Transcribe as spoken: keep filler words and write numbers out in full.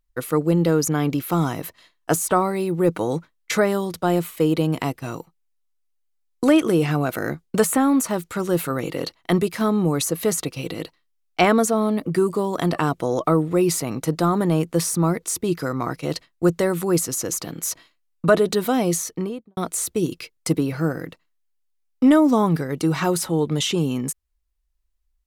for Windows ninety-five, a starry ripple trailed by a fading echo. Lately, however, the sounds have proliferated and become more sophisticated. Amazon, Google, and Apple are racing to dominate the smart speaker market with their voice assistants, but a device need not speak to be heard. No longer do household machines